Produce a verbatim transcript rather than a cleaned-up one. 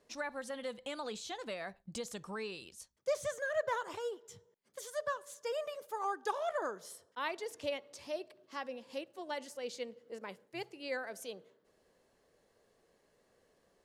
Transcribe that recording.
Representative Emily Chenevert disagrees. This is not about hate. This is about standing for our daughters. I just can't take having hateful legislation. This is my fifth year of seeing